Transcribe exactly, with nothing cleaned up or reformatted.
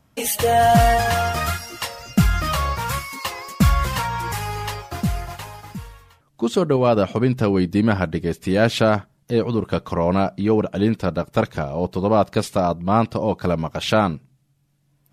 kusoo dhawaada xubinta weydiimaha dhageystayaasha ee cudurka corona iyo warcelinta dhakhtarka oo toddobaad kasta aad maanta oo kala maqashaan.